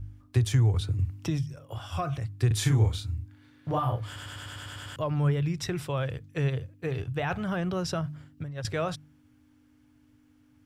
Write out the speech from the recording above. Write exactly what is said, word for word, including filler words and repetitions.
Det er tyve år siden. Det, hold da. Det er tyve år siden. Wow. Og må jeg lige tilføje, øh, øh, verden har ændret sig, men jeg skal også